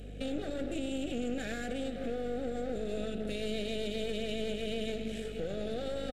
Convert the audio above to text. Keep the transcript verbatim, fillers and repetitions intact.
মদিনার পথে ও